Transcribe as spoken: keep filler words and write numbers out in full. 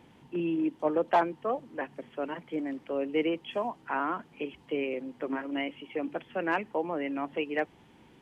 y por lo tanto las personas tienen todo el derecho a este, tomar una decisión personal como de no seguir a